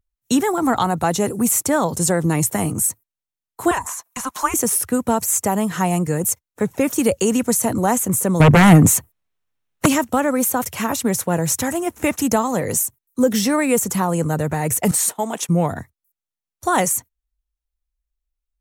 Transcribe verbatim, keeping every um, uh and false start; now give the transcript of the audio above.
Even when we're on a budget, we still deserve nice things. Quince is a place to scoop up stunning high-end goods for fifty to eighty percent less than similar brands. They have buttery soft cashmere sweaters starting at fifty dollars, luxurious Italian leather bags, and so much more. Plus,